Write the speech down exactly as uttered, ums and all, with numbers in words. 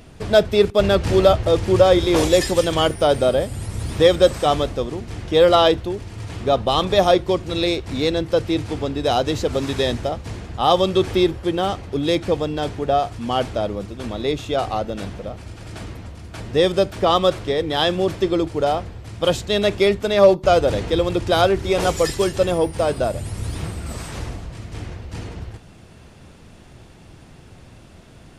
ತೀರ್ಪನ್ನ ಕೂಡ ಕೂಡ ಇಲ್ಲಿ ಉಲ್ಲೇಖವನ್ನ ಮಾಡ್ತಾ ಇದ್ದಾರೆ ದೇವದತ್ ಕಾಮತ್ ಅವರು. ಕೇರಳ ಆಯಿತು, ಈಗ ಬಾಂಬೆ ಹೈಕೋರ್ಟ್ನಲ್ಲಿ ಏನಂತ ತೀರ್ಪು ಬಂದಿದೆ, ಆದೇಶ ಬಂದಿದೆ ಅಂತ ಆ ಒಂದು ತೀರ್ಪಿನ ಉಲ್ಲೇಖವನ್ನು ಕೂಡ ಮಾಡ್ತಾ ಇರುವಂಥದ್ದು. ಮಲೇಷಿಯಾ ಆದ ನಂತರ ದೇವದತ್ ಕಾಮತ್ಗೆ ನ್ಯಾಯಮೂರ್ತಿಗಳು ಕೂಡ ಪ್ರಶ್ನೆಯನ್ನು ಕೇಳ್ತಾನೆ ಹೋಗ್ತಾ ಇದ್ದಾರೆ, ಕೆಲವೊಂದು ಕ್ಲಾರಿಟಿಯನ್ನು ಪಡ್ಕೊಳ್ತಾನೆ ಹೋಗ್ತಾ ಇದ್ದಾರೆ.